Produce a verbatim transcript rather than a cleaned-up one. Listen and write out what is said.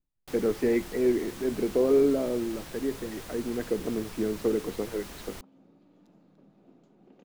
Pero sí hay, eh, entre todas las la series, sí hay, hay una que otra mención sobre cosas de Venezuela.